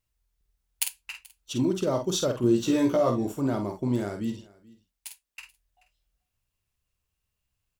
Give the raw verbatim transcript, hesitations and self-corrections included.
Kimu kyakusatu ekyenkaaga ofuna amakumi abiri.